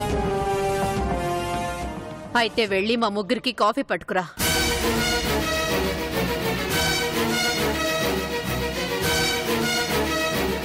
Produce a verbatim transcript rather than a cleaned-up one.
అయితే వెళ్ళి మా ముగ్గురికి కాఫీ పట్టుకురా.